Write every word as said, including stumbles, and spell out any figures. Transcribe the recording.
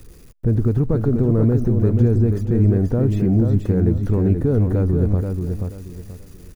Pentru că trupa cântă un amestec de jazz experimental și muzică electronică în cazul de față.